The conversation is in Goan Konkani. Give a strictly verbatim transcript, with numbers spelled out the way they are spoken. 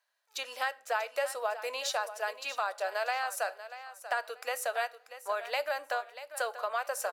जिल्ह्यात जायत्या सुवातींनी शास्त्रांची वाचनालयां आसात. तातूंतले सगळ्यांत व्हडले ग्रंथ चौखमांत आसा.